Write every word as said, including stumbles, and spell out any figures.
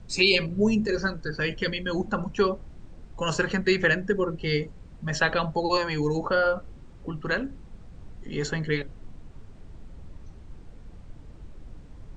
Sí, es muy interesante. Sabéis que a mí me gusta mucho conocer gente diferente porque me saca un poco de mi burbuja cultural y eso es increíble.